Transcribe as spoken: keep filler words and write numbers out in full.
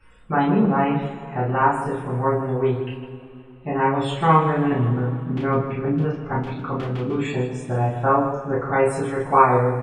My new life had lasted for more than a week, and I was stronger than the tremendous practical revolutions that I felt the crisis required.